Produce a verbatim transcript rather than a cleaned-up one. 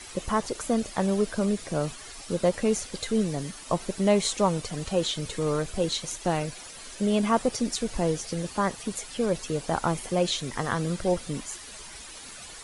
The Patuxent and the Wicomico, with their coast between them, offered no strong temptation to a rapacious foe, and the inhabitants reposed in the fancied security of their isolation and unimportance.